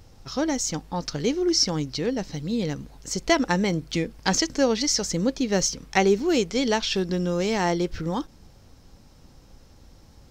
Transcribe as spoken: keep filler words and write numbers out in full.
Relation entre l'évolution et Dieu, la famille et l'amour. Ces thèmes amènent Dieu à s'interroger sur ses motivations. Allez-vous aider l'arche de Noé à aller plus loin?